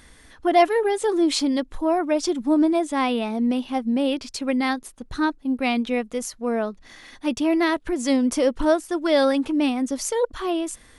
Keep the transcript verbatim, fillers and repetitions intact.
Whatever resolution a poor wretched woman as I am may have made to renounce the pomp and grandeur of this world, I dare not presume to oppose the will and commands of so pious